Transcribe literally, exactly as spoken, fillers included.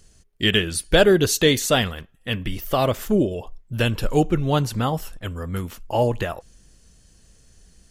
It is better to stay silent and be thought a fool than to open one's mouth and remove all doubt.